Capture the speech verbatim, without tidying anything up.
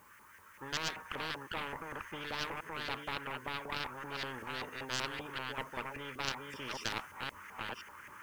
Nakręcą chwilę, zapanowała między nami kłopotliwa cisza.